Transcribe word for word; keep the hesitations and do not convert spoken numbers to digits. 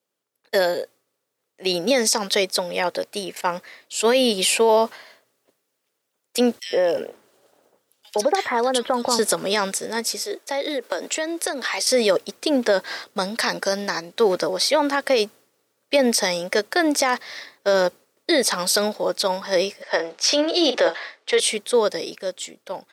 呃理念上最重要的地方。所以说，今呃。我不知道台湾的状况是怎么样子。那其实在日本捐赠还是有一定的门槛跟难度的。我希望它可以变成一个更加呃日常生活中和一个很轻易的就去做的一个举动。